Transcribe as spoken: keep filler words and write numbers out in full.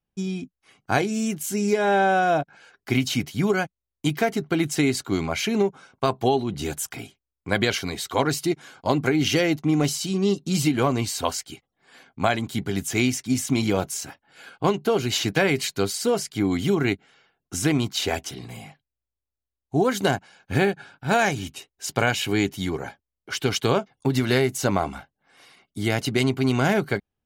«Аиция!» — кричит Юра и катит полицейскую машину по полу детской. На бешеной скорости он проезжает мимо синей и зеленой соски. Маленький полицейский смеется. Он тоже считает, что соски у Юры замечательные. «Можно э, аить?» — спрашивает Юра. «Что-что?» — удивляется мама. «Я тебя не понимаю, как